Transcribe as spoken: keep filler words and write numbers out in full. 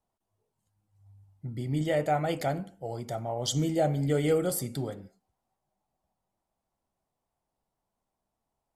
Bi mila eta hamaikan hogeita hamabost mila milioi euro zituen.